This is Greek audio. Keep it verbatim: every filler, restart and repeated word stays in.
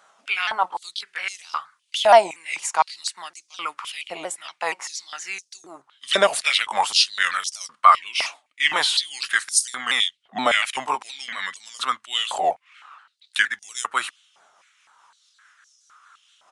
Πλέον από εδώ και πέρα, ποια είναι, έχεις κάποιον αντίπαλο που θα ήθελες να παίξεις μαζί του? Δεν έχω φτάσει ακόμα στο σημείο να ζητάω αντιπάλους. Είμαι σίγουρος ότι αυτή τη στιγμή με αυτόν προπονούμε, με το management που έχω και την πορεία που έχει